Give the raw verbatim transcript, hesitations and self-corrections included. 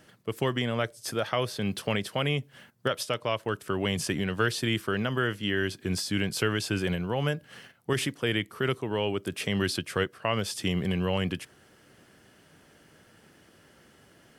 Before being elected to the House in twenty twenty, Representative Stuckloff worked for Wayne State University for a number of years in student services and enrollment, where she played a critical role with the Chamber's Detroit Promise team in enrolling Detroit